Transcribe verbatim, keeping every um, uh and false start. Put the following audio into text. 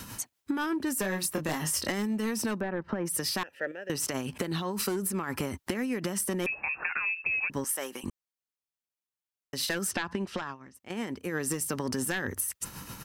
Mom deserves the best, and there's no better place to shop for Mother's Day than Whole Foods Market. They're your destination saving. The show-stopping flowers and irresistible desserts.